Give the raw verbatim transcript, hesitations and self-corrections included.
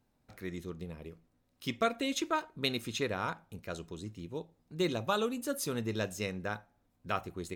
credito ordinario. Chi partecipa beneficerà, in caso positivo, della valorizzazione dell'azienda, date queste